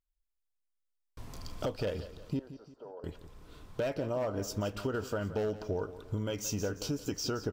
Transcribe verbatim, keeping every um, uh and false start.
Okay, here's the story. Back in August, my Twitter friend Bolport, who makes these artistic circuit